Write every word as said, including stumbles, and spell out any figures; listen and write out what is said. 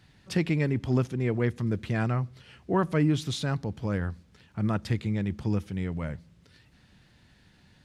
taking any polyphony away from the piano, or if I use the sample player, I'm not taking any polyphony away.